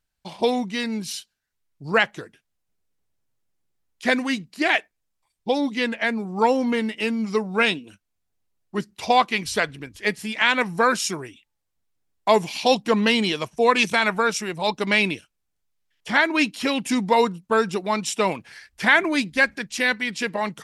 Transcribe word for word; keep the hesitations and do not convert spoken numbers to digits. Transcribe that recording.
Hogan's record? Can we get Hogan and Roman in the ring with talking segments? It's the anniversary of Hulkamania, the fortieth anniversary of Hulkamania. Can we kill two birds at one stone? Can we get the championship on